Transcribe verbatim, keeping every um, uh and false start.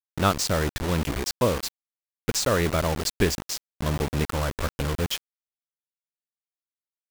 not sorry to lend you his clothes, but sorry about all this business, mumbled Nikolai Parthenovich.